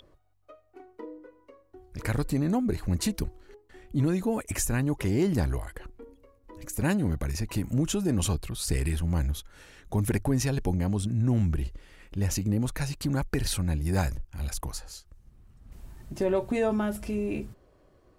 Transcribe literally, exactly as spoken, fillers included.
El carro tiene nombre, Juanchito. Y no digo extraño que ella lo haga. Extraño me parece que muchos de nosotros, seres humanos, con frecuencia le pongamos nombre, le asignemos casi que una personalidad a las cosas. Yo lo cuido más que